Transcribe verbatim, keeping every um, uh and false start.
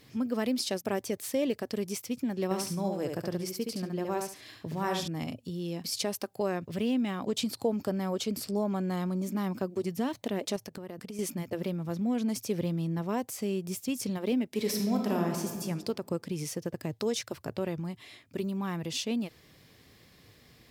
Мы говорим сейчас про те цели, которые действительно для вас новые, которые действительно для вас важные. И сейчас такое время очень скомканное, очень сломанное. Мы не знаем, как будет завтра. Часто говорят, кризисное — это время возможностей, время инноваций. Действительно, время пересмотра систем. Что такое кризис? Это такая точка, в которой мы принимаем решения.